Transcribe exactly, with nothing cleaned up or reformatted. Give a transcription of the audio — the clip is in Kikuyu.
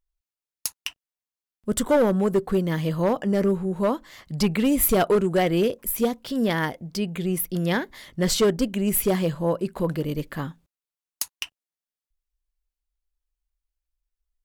Utuko wa muthi kwina heho na ruhuho degrees ya urugari cia kinya degrees inya na cio degrees ya heho ikongerereka.